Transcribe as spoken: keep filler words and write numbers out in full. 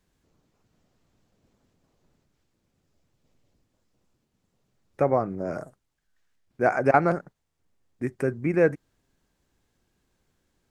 طبعا. ده ده انا دي التتبيله دي.